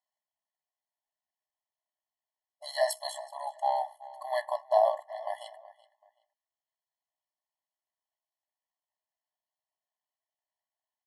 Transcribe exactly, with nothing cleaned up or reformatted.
Y ya después un grupo como de contador, me imagino.